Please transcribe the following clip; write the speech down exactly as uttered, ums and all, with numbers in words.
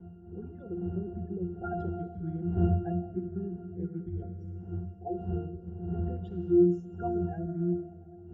Only a small particular patch of your frame and ignore everything else. Also, detection zones come in handy